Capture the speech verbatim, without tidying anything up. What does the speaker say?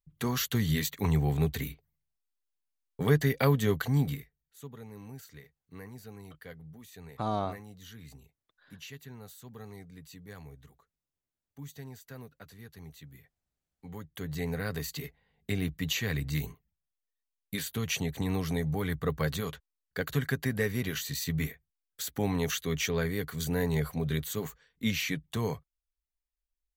то, что есть у него внутри. В этой аудиокниге собраны мысли, нанизанные как бусины а. на нить жизни, и тщательно собранные для тебя, мой друг. Пусть они станут ответами тебе, будь то день радости или печали день. Источник ненужной боли пропадет, как только ты доверишься себе, вспомнив, что человек в знаниях мудрецов ищет то,